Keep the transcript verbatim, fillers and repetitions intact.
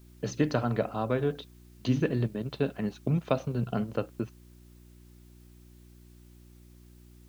Es wird daran gearbeitet, diese Elemente eines umfassenden Ansatzes